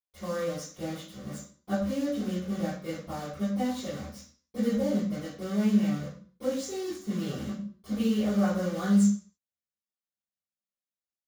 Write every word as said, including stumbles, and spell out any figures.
tutorial suggestions appear to be conducted by professionals for the benefit of the layman, which seems to me to be a rather one